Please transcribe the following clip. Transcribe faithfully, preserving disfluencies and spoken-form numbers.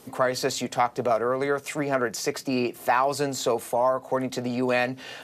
crisis you talked about earlier, three hundred sixty-eight thousand so far, according to the U N.